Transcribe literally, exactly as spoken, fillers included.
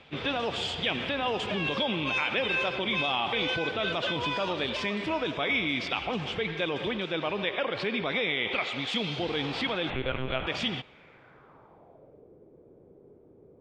Antena dos y Antena dos punto com, Alerta Tolima, el portal más consultado del centro del país. La fanpage de los dueños del Barón de R C N Ibagué. Transmisión por encima del primer lugar de cinco.